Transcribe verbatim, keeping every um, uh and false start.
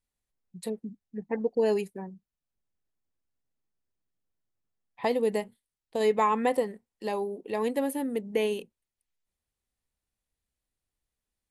عشان بحب كواوي فعلا. حلو ده. طيب عامة، لو لو انت مثلا متضايق